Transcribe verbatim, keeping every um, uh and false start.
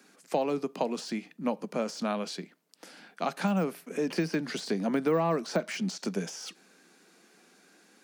follow the policy, not the personality. I kind of, it is interesting. I mean, there are exceptions to this.